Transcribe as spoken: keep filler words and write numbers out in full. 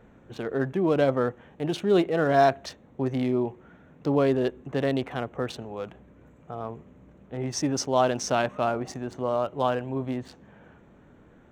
or, or do whatever, and just really interact with you the way that, that any kind of person would. Um, and you see this a lot in sci-fi, we see this a lot, a lot in movies.